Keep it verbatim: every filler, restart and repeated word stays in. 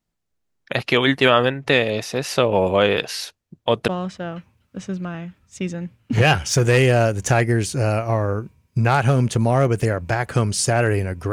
Es que últimamente es eso o es otra. Ball, so this is my season. Yeah. So they, uh, the Tigers uh, are not home tomorrow, but they are back home Saturday in a great